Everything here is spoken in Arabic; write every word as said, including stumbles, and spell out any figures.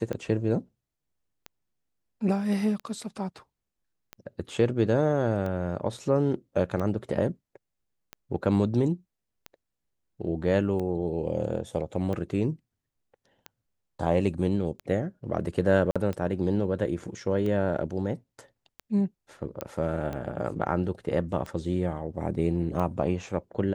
بتاع تشيربي ده. لا، ايه هي القصة بتاعته؟ تشيربي ده اصلا كان عنده اكتئاب وكان مدمن وجاله آه، سرطان مرتين. تعالج منه وبتاع، وبعد كده بعد ما اتعالج منه بدأ يفوق شوية أبوه مات. مم. ف- فبقى عنده اكتئاب بقى فظيع، وبعدين قعد بقى يشرب كل